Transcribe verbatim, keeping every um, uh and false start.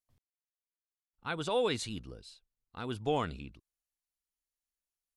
I was always heedless. I was born heedless.